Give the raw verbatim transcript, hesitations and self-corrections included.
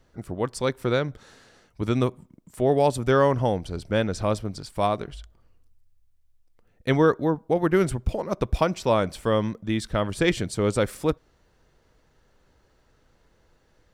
and for what it's like for them within the four walls of their own homes as men, as husbands, as fathers. And we're we're what we're doing is we're pulling out the punchlines from these conversations. So as I flip